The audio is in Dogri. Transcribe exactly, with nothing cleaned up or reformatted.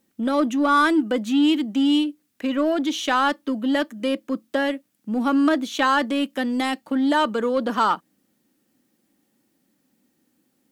नौजुआन वजीर दी फिरोज शाह तुगलक दे पुत्तर मुहम्मद शाह दे कन्नै खु'ल्ला बरोध हा।